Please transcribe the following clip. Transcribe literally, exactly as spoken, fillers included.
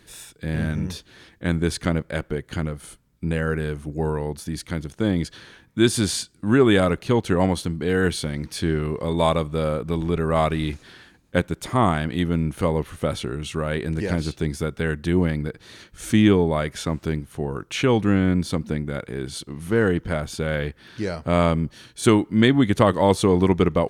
and mm-hmm. and this kind of epic kind of narrative worlds, these kinds of things. This is really out of kilter, almost embarrassing to a lot of the, the literati at the time, even fellow professors, right? And the yes. kinds of things that they're doing that feel like something for children, something that is very passé. Yeah. Um, so maybe we could talk also a little bit about